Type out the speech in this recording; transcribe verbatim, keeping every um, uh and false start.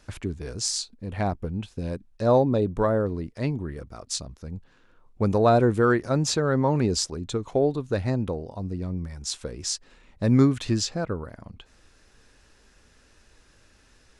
After this, it happened that Elle made Brierly angry about something, when the latter very unceremoniously took hold of the handle on the young man's face and moved his head around.